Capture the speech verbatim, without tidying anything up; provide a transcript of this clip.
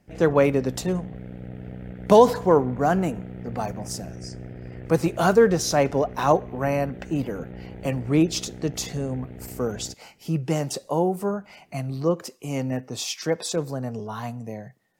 their way to the tomb. Both were running, the Bible says. But the other disciple outran Peter and reached the tomb first. He bent over and looked in at the strips of linen lying there,